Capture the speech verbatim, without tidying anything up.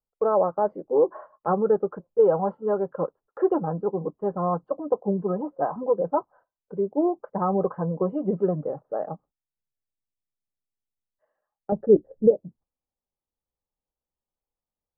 돌아와 가지고 아무래도 그때 영어 실력에 거 크게 만족을 못해서 쪼금 더 공부를 했어요, 한국에서. 그리고 그다음으로 간 곳이 뉴질랜드였어요. 아 그 네.